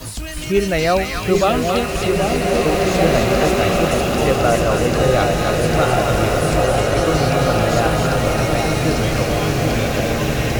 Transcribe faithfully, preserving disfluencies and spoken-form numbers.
बिरनायाव गोबां सोलायनो थाखाय जेब्ला दावबायग्राया दावबायग्रा बेखौ नुनो मोननाया गोजोनथाव।